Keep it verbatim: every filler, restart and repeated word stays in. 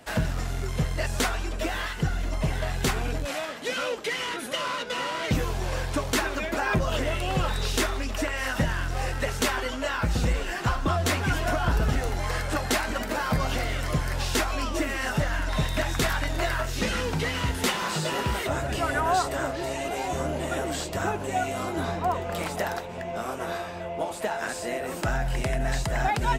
That's all you got. You can't stop me. You don't got the power. Shut me down. That's not enough. I'm my biggest problem. You don't got the power. Shut me down. That's not enough. You can't stop me. I can't stop me. You'll never stop me. Oh no, can't stop. Oh no, won't stop. I said if I cannot stop me,